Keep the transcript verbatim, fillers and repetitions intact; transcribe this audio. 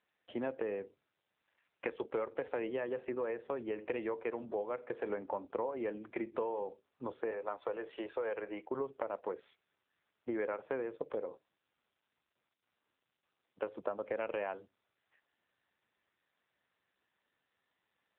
Imagínate que su peor pesadilla haya sido eso y él creyó que era un Bogart que se lo encontró y él gritó, no sé, lanzó el hechizo de ridículos para pues liberarse de eso, pero resultando que era real.